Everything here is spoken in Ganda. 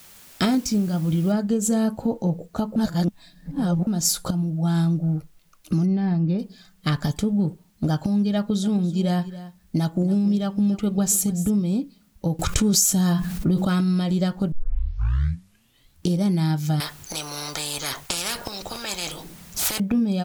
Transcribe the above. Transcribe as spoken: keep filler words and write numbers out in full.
anti nga buli lwagezaako okukakaka abumasuka mu bwangu. Munnange akatugu nga kongera kuzungira na kuwuumira ku mutwe gwa sseddume okutuusa lwe kwamumalirako era n'ava ne mu mbeera. Era ku nkomerero sseddume